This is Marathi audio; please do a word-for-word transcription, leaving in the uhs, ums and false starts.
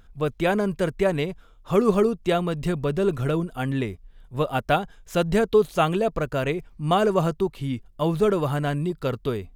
व त्यानंतर त्याने हळूहळू त्यामध्ये बदल घडवून आणले व आता सध्या तो चांगल्या प्रकारे मालवाहतूक ही अवजड वाहनांनी करतोय.